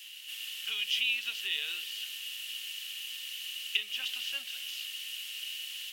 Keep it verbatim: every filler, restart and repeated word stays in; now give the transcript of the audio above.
who Jesus is in just a sentence.